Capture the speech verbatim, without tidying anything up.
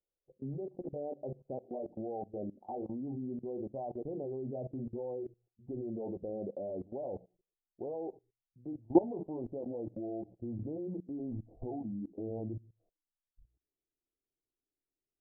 mixed man except like Wolf, and I really enjoyed the talk with him. I really got to enjoy getting to know the band as well. Well, the drummer for Except Like Wolf, his name is Cody, and